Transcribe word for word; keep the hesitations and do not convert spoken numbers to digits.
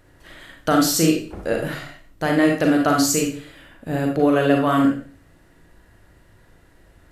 tanssi- tai näyttämötanssi puolelle, vaan